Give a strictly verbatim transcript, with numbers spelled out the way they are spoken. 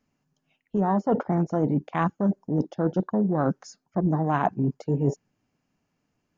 He also translated Catholic liturgical works from the Latin to his